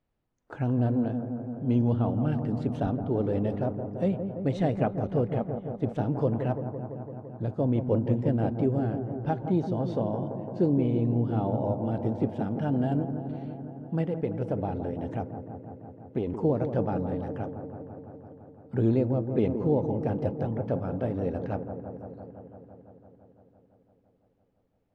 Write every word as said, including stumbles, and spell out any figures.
ครั้งนั้นนะมีงูเห่ามากถึงสิบสามตัวเลยนะครับเอ้ยไม่ใช่ครับขอโทษครับสิบสามคนครับแล้วก็มีผลถึงขนาดที่ว่าพรรคที่สสซึ่งมีงูเห่าออกมาถึงสิบสามท่านนั้นไม่ได้เป็นรัฐบาลเลยนะครับเปลี่ยนขั้วรัฐบาลเลยล่ะครับหรือเรียกว่าเปลี่ยนขั้วของการจัดตั้งรัฐบาลได้เลยล่ะครับ